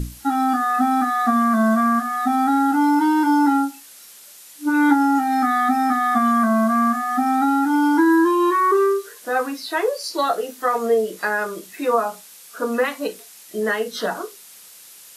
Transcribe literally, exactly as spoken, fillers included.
So we've changed slightly from the um, pure chromatic nature